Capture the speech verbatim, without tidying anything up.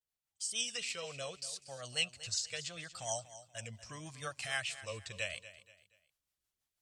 See the show notes for a link to schedule your call and improve your cash flow today.